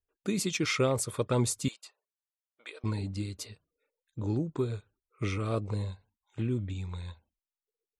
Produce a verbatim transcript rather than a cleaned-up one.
Тысячи шансов отомстить. Бедные дети. Глупые, жадные, любимые.